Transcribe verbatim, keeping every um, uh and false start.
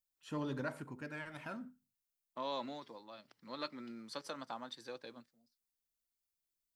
شغل جرافيك وكده يعني حلو. اه موت والله، نقول لك من مسلسل ما اتعملش ازاي تقريبا في مصر.